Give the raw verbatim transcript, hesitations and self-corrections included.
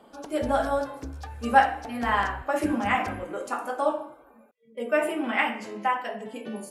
tiện lợi hơn. Vì vậy nên là quay phim bằng máy ảnh là một lựa chọn rất tốt. Để quay phim bằng máy ảnh thì chúng ta cần thực hiện một